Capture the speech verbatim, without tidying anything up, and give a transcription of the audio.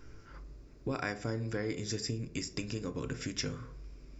what I find very interesting is thinking about the future